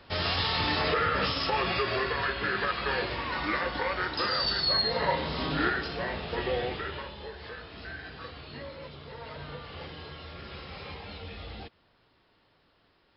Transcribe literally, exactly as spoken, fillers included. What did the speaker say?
Personne ne peut m'arrêter maintenant. La planétaire est à moi. Les Sarpemons est ma prochaine cible.